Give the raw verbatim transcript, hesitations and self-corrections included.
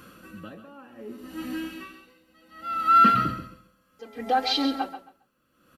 Bye-bye. The production of